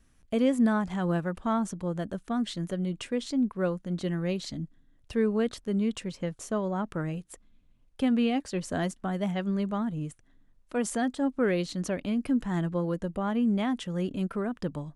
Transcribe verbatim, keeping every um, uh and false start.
It is not, however, possible that the functions of nutrition, growth, and generation, through which the nutritive soul operates, can be exercised by the heavenly bodies, for such operations are incompatible with a body naturally incorruptible.